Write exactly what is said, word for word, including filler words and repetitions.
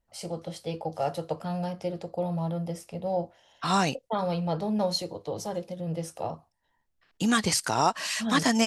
仕事していこうか、ちょっと考えているところもあるんですけど、はい。さんは今どんなお仕事をされてるんですか？今ですか？はい。まだね、